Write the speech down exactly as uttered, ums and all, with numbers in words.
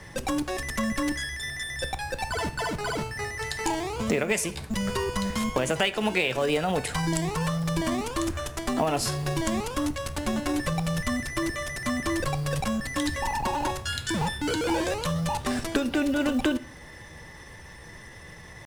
Yo creo que sí. Pues esa está ahí como que jodiendo mucho. Vámonos. Tun, tun, tun, tun.